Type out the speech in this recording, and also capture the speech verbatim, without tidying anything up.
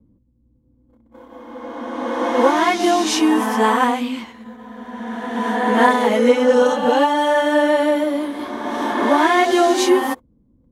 Why don't you fly, my little bird? Why don't you